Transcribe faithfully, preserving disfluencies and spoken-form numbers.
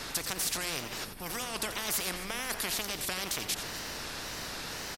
to constrain, but rather as a marketing advantage.